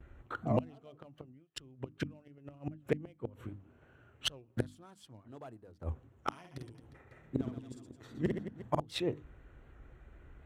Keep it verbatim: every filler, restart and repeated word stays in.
Money's gonna come from YouTube, but you don't even know how much they make off you. So that's not smart. Nobody does though. I do. You know. Oh shit.